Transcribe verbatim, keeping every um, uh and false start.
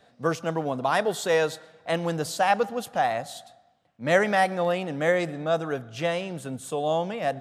Verse number one, the Bible says, "And when the Sabbath was past, Mary Magdalene and Mary the mother of James and Salome had